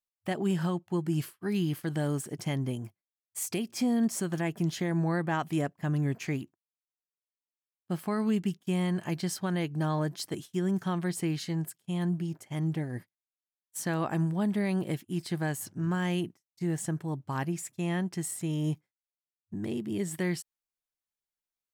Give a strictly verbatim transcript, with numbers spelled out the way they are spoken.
that we hope will be free for those attending. Stay tuned so that I can share more about the upcoming retreat. Before we begin, I just want to acknowledge that healing conversations can be tender. So I'm wondering if each of us might do a simple body scan to see maybe is there